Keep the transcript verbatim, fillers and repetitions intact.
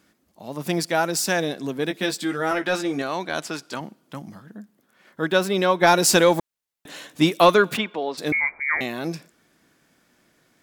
All the things God has said in Leviticus, Deuteronomy, doesn't he know? God says, don't, don't murder. Or doesn't he know God has said over the other peoples in the land